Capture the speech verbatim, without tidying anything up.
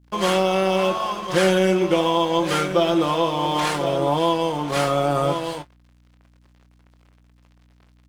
آمد هنگام بلا